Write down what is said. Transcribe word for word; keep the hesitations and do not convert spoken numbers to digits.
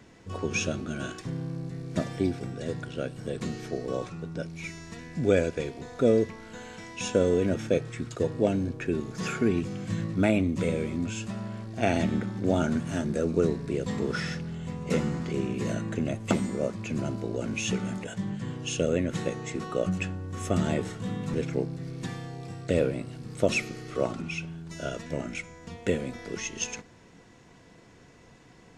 Of course I'm going to not leave them there because they can fall off, but that's where they will go. So in effect you've got one, two, three main bearings and one, and there will be a bush in the uh, connecting rod to number one cylinder. So in effect you've got five little bearing phosphor bronze, uh, bronze bearing bushes to